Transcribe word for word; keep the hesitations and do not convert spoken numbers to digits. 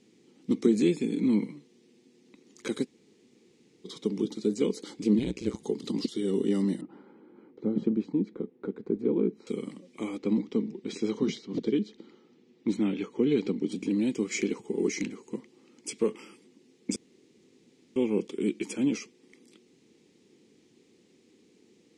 Но по идее, ну, как это кто-то будет это делать, для меня это легко, потому что я, я умею. Пытаюсь объяснить, как, как это делается, а тому, кто, если захочет повторить, не знаю, легко ли это будет, для меня это вообще легко, очень легко. Типа, рот и, и тянешь,